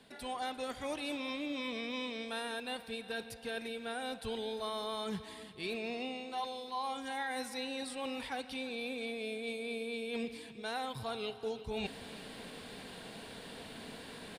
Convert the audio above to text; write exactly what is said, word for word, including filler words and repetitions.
أبحر ما نفدت كلمات الله إن الله عزيز حكيم ما خلقكم